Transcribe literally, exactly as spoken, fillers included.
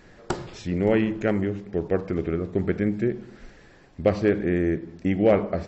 Si no hay cambios por parte de la autoridad competente, va a ser eh, igual a